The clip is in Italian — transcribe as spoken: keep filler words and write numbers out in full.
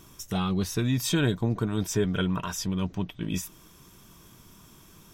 questa edizione comunque non sembra il massimo da un punto di vista